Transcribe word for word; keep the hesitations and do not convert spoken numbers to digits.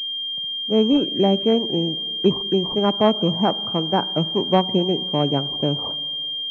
David Legend in is in Singapore to help conduct a football clinic for youngsters